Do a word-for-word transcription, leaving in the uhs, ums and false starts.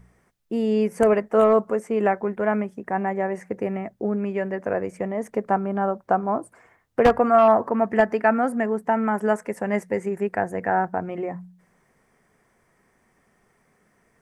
Y sobre todo, pues sí, la cultura mexicana ya ves que tiene un millón de tradiciones que también adoptamos, pero como, como platicamos, me gustan más las que son específicas de cada familia.